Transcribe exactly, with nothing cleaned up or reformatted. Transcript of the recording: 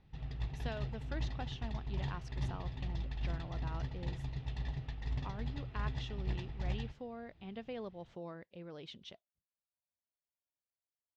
So the first question I want you to ask yourself and journal about is, are you actually ready for and available for a relationship?